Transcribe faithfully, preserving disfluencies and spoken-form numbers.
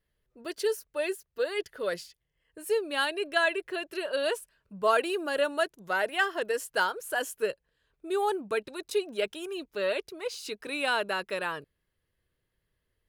بہٕ چھس پٔزۍ پٲٹھۍ خۄش ز میانہ گاڑ خٲطرٕ ٲس باڈی مرمت واریاہ حدس تام سستہٕ۔ میون بٹوٕ چھ یقینی پٲٹھۍ مےٚ شکریہ ادا کران۔